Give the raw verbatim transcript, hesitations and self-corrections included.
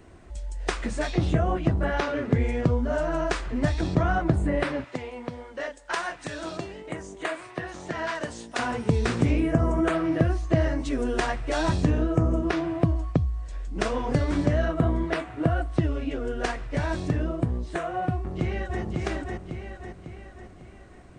Cause I can show you about a real love, and I can promise anything that I do is just to satisfy you. He don't understand you like I do. No, he'll never make love to you like I do. So give it, give it, give it, give it, give it.